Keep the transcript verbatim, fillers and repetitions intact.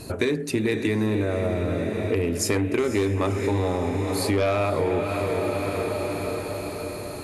Chile tiene la, el centro, que es más como ciudad o